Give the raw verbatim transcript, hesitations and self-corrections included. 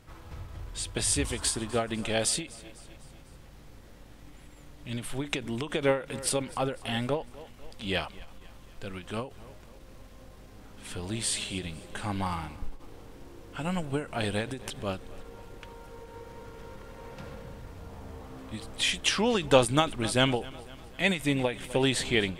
specifics regarding Cassie. And if we could look at her at some other angle, yeah, there we go. Felice Heating, come on. I don't know where I read it, but it, she truly does not resemble anything like Felice Heating.